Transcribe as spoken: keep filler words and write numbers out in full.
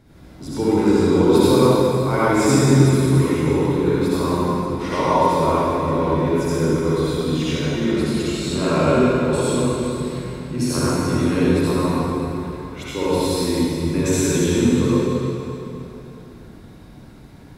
Zbog nezadovoljstva, agresivnih istraživačkog jednostavno pokušava ostvariti nove ciljeve koje su fizičke aktivnosti, što se ne radi osobno i samim tim jednostavno što si nesređeni